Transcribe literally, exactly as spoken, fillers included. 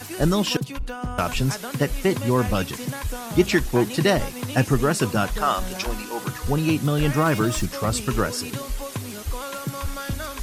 and they'll show you options that fit your budget. Get your quote today at Progressive dot com to join the over twenty-eight million drivers who trust Progressive.